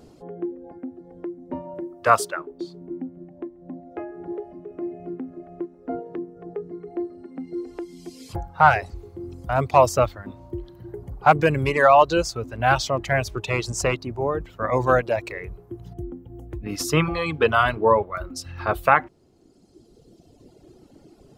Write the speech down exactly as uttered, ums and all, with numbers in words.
Dust devils. Hi, I'm Paul Suffern. I've been a meteorologist with the National Transportation Safety Board for over a decade. These seemingly benign whirlwinds have factored